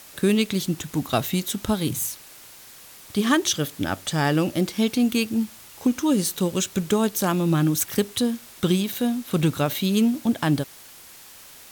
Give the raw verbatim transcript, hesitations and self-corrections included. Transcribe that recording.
Königlichen Typographie zu Paris. Die Handschriftenabteilung enthält hingegen kulturhistorisch bedeutsame Manuskripte, Briefe, Fotografien und andere.